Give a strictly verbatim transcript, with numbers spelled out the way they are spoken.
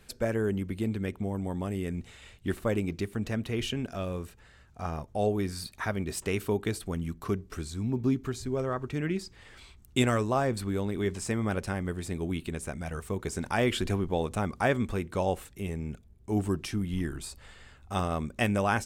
better and you begin to make more and more money, and you're fighting a different temptation of uh, always having to stay focused when you could presumably pursue other opportunities. In our lives, we only we have the same amount of time every single week, and it's that matter of focus. And I actually tell people all the time, I haven't played golf in over two years. Um, and the last